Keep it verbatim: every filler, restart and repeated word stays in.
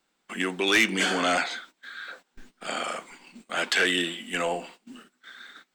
You'll believe me when I uh, I tell you, you know,